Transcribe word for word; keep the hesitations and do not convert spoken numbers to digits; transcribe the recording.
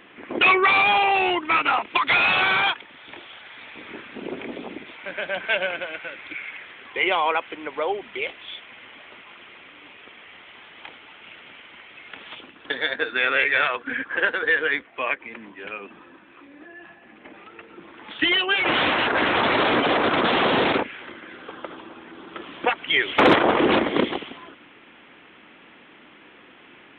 The road, motherfucker! They all up in the road, bitch. There they go. There they fucking go. See you later! Fuck you.